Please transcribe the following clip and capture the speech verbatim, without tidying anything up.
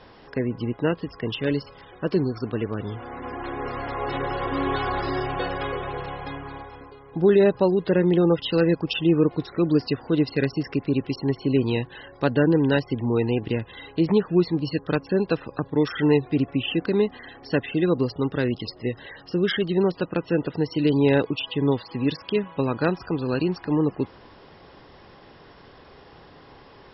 ковид девятнадцать скончались от иных заболеваний. Более полутора миллионов человек учли в Иркутской области в ходе всероссийской переписи населения, по данным на седьмое ноября. Из них восемьдесят процентов опрошены переписчиками, сообщили в областном правительстве. Свыше девяноста процентов населения учтено в Свирске, Балаганском, Заларинском и Накутском.